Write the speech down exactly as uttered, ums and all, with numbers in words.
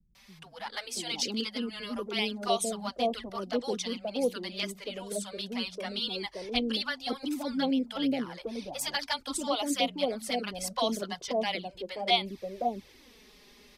Dura la missione civile dell'Unione Europea in Kosovo, ha detto il portavoce del ministro degli esteri russo Mikhail Kaminin, è priva di ogni fondamento legale e se dal canto suo la Serbia non sembra disposta ad accettare l'indipendenza